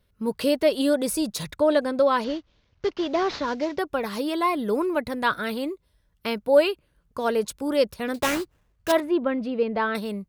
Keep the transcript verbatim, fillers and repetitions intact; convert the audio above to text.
मूंखे त इहो ॾिसी झटिको लॻंदो आहे त केॾा शागिर्द पढ़ाईअ लाइ लोन वठंदा आहिनि ऐं पोइ कॉलेज पूरे थियण ताईं कर्ज़ी बणिजी वेंदा आहिनि।